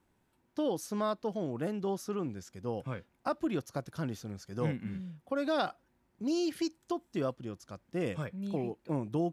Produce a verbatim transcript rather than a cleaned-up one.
とスマートフォンを連動するんですけど、はい、アプリを使って管理するんですけど、うんうん、これがミーフィットっていうアプリを使って、はい、こう、うん、同